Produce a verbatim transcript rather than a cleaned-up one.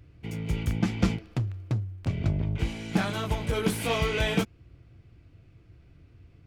Qu'un avant que le soleil